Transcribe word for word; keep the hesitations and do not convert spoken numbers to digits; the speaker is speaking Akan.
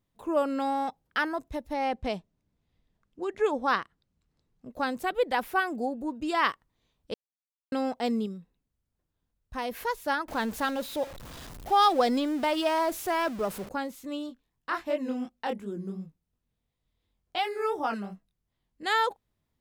kuro no ano pɛpɛɛpɛ. Woduru hɔ a, nkwanta bi da fangoo bu bi a no anim. Pae fa saa nkwanta no so kɔɔ w'anim bɛyɛ sɛ borɔfo kwansini ahanum aduonum. Enuru hɔ no, na